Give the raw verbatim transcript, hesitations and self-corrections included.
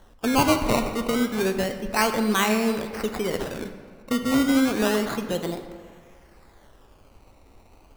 Another force within yoga is about admiring criticism and using it more significantly.